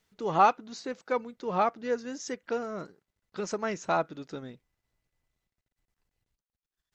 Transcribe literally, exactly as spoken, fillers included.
muito rápido, você fica muito rápido e às vezes você can- cansa mais rápido também.